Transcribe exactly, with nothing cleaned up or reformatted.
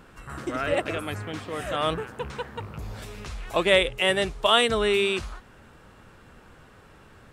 Right? Yes. I got my swim shorts on. Okay, and then finally,